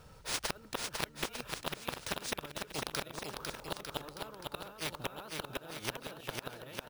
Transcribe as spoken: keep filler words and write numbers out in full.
स्थल पर हड्डी हड्डी स्थल से बने उपकरण उपकरण एक औजार होता है, एक बड़ा सा यह दर्शाता है